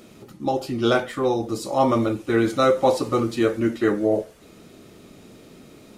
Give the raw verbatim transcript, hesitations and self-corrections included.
multilateral disarmament, there is no possibility of nuclear war.